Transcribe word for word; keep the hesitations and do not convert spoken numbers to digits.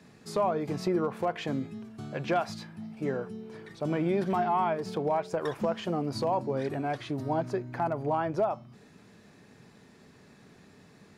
So you can see the reflection adjust here. So I'm going to use my eyes to watch that reflection on the saw blade, and actually once it kind of lines up,